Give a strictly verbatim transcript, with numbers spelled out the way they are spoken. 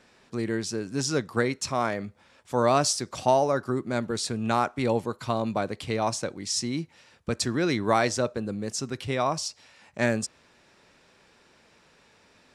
Leaders, this is a great time for us to call our group members to not be overcome by the chaos that we see, but to really rise up in the midst of the chaos. And